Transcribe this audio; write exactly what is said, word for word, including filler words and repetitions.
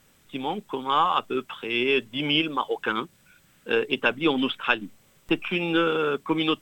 estimons qu'on a à peu près dix mille Marocains euh, établis en Australie. C'est une euh, communauté